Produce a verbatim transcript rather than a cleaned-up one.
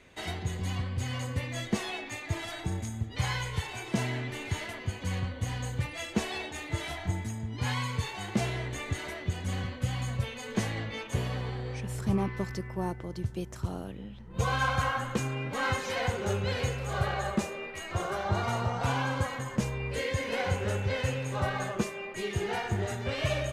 Je ferai n'importe quoi pour du pétrole. Moi, moi j'aime le pétrole. Oh, oh, oh. Il aime le pétrole. Il aime le pétrole.